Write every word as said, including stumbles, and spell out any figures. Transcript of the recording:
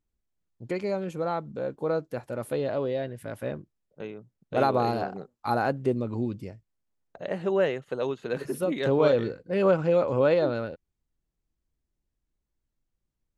كده كده مش بلعب كرة احترافية قوي يعني، فا- فاهم. ايوه بلعب ايوه ايوه على أنا- على قد المجهود يعني. هوايه في الاول في الاخر بالظبط، هي هواية هوايه. هي هواية هواية.